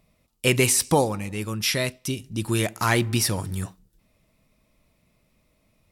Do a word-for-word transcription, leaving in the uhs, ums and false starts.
ed espone dei concetti di cui hai bisogno.